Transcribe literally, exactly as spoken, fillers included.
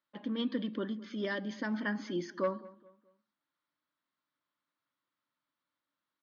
Dipartimento di Polizia di San Francisco.